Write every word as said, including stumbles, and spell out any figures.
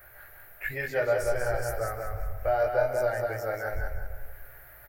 توی جلسه هستم، بعداً زنگ بزنم.